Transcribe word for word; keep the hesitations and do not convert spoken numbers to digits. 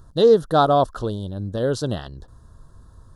They've got off clean, and there's an end.